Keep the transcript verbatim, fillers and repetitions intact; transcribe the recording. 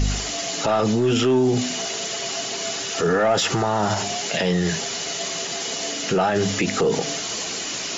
kaguzu, rajma, and lime pickle.